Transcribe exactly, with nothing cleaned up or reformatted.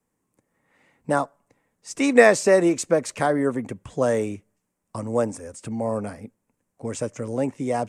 Now, Steve Nash said he expects Kyrie Irving to play on Wednesday. That's tomorrow night. Of course, after a lengthy absence